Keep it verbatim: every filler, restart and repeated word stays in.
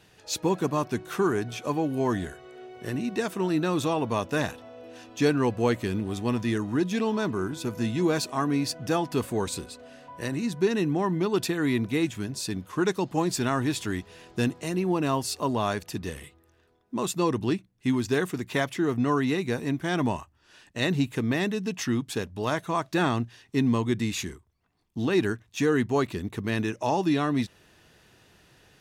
spoke about the courage of a warrior, and he definitely knows all about that. General Boykin was one of the original members of the U S Army's Delta Forces, and he's been in more military engagements in critical points in our history than anyone else alive today. Most notably, he was there for the capture of Noriega in Panama, and he commanded the troops at Black Hawk Down in Mogadishu. Later, Jerry Boykin commanded all the Army's